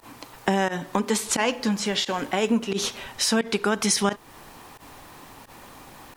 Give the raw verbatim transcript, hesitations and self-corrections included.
Und das zeigt uns ja schon, eigentlich sollte Gottes Wort